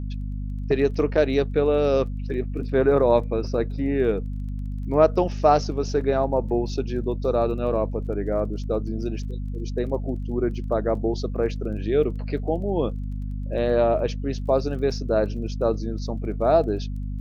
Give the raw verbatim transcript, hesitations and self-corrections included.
seria trocaria pela seria pela Europa, só que não é tão fácil você ganhar uma bolsa de doutorado na Europa, tá ligado? Os Estados Unidos eles têm, eles têm uma cultura de pagar bolsa para estrangeiro, porque como é, as principais universidades nos Estados Unidos são privadas,